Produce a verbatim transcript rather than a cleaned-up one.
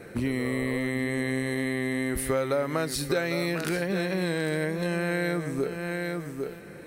فلم استيقظ